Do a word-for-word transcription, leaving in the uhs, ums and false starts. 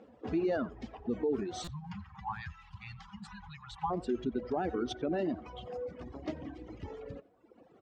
P M. The boat is smooth, quiet, and instantly responsive to the driver's commands.